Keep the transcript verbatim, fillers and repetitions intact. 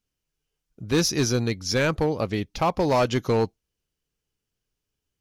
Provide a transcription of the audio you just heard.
This is an example of a topological